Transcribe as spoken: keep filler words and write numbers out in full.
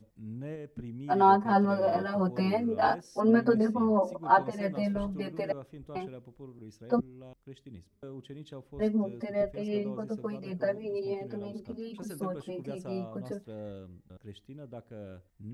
अनाथ हाल वगैरह होते हैं, उनमें तो देखो आते रहते हैं लोग, देते रहते हैं, तो घूमते रहते हैं, इनको तो कोई देता भी नहीं है। तो मैं इनके लिए कुछ सोच रही थी कि कुछ